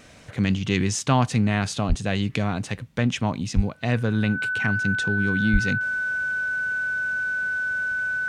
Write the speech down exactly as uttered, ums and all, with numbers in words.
recommend you do is starting now, starting today, you go out and take a benchmark using whatever link counting tool you're using.